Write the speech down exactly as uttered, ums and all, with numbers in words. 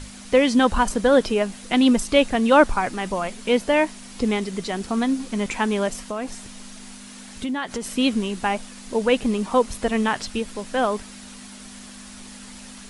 "There is no possibility of any mistake on your part, my boy, is there?" demanded the gentleman, in a tremulous voice. "Do not deceive me by awakening hopes that are not to be fulfilled."